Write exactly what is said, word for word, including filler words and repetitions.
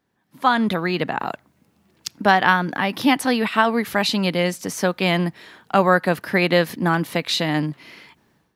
fun to read about. But um, I can't tell you how refreshing it is to soak in a work of creative nonfiction.